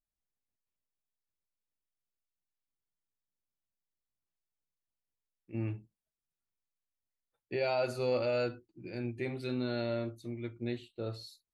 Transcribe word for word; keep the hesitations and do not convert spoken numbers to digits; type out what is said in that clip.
Mhm. Ja, also äh, in dem Sinne zum Glück nicht, dass